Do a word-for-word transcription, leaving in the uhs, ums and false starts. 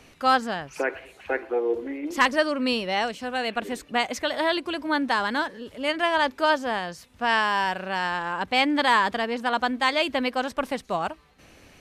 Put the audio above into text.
Coses. Sacs, sacs de dormir. Sacs de dormir, veu? Això va bé per fer... Bé, és que ara li comentava, no? Li han regalat coses per uh, aprendre a través de la pantalla i també coses per fer esport.